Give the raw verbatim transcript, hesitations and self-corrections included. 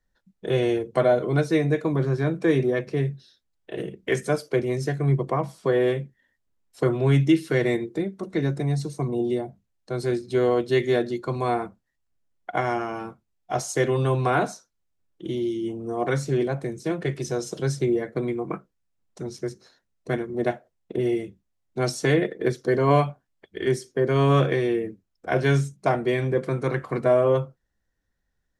Eh, para una siguiente conversación te diría que eh, esta experiencia con mi papá fue, fue muy diferente porque ya tenía su familia. Entonces yo llegué allí como a, a, a ser uno más y no recibí la atención que quizás recibía con mi mamá. Entonces, bueno, mira, eh, no sé, espero, espero eh, hayas también de pronto recordado